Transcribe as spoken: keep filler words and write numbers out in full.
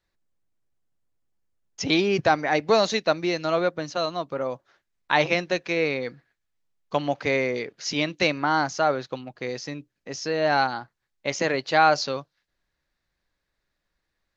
Sí, también, hay, bueno, sí, también, no lo había pensado, no, pero hay gente que como que siente más, ¿sabes? Como que ese, ese, ah, ese rechazo.